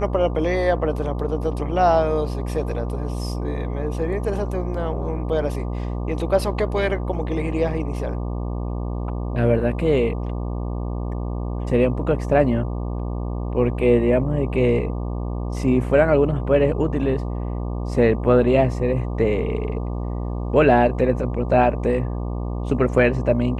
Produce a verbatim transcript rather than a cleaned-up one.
para la pelea, para transportarte a otros lados, etcétera. Entonces, eh, me sería interesante una- un poder así. Y en tu caso, ¿qué poder como que elegirías inicial? La verdad que sería un poco extraño, porque digamos de que si fueran algunos poderes útiles, se podría hacer este volar, teletransportarte, super fuerza también,